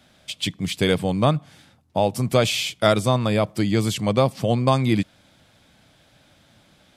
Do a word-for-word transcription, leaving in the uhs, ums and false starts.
çıkmış telefondan. Altıntaş Erzan'la yaptığı yazışmada fondan gelecek